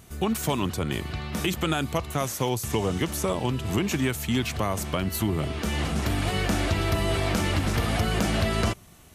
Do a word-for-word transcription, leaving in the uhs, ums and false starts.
und von Unternehmen. Ich bin dein Podcast-Host Florian Gübster und wünsche dir viel Spaß beim Zuhören.